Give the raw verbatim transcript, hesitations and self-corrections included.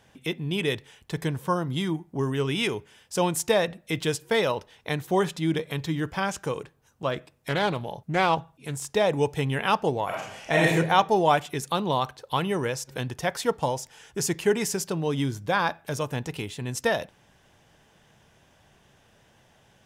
it needed to confirm you were really you. So instead, it just failed and forced you to enter your passcode like an animal. Now, instead, we'll ping your Apple Watch. And if your Apple Watch is unlocked on your wrist and detects your pulse, the security system will use that as authentication instead.